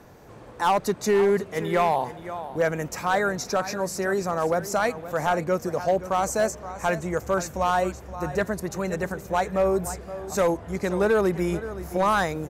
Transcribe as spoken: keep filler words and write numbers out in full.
altitude, altitude and, yaw. and yaw. We have an entire instructional series on our website for how to go through the whole process, how to do your first flight, the difference between the different flight modes. So you can literally be flying